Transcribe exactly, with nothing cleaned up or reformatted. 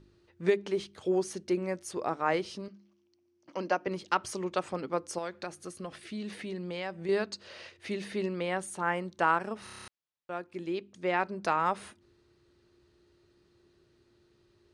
wirklich große Dinge zu erreichen. Und da bin ich absolut davon überzeugt, dass das noch viel, viel mehr wird, viel, viel mehr sein darf oder gelebt werden darf.